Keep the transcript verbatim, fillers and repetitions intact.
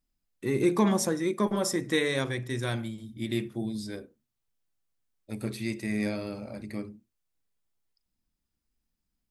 Et, et comment ça, et comment c'était avec tes amis et l'épouse euh, quand tu étais euh, à l'école?